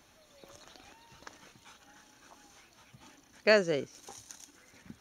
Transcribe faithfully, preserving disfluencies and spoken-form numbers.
Casais.